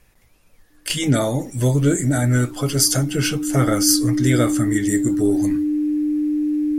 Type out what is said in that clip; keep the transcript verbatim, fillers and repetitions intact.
Kienau wurde in eine protestantische Pfarrers- und Lehrerfamilie geboren.